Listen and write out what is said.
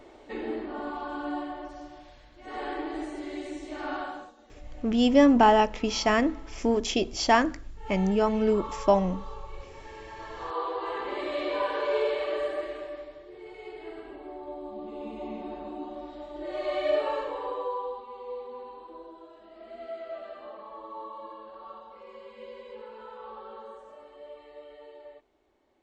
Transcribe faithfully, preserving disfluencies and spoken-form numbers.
Vivian Balakrishnan, Foo Chee San, and Yong Lew Foong.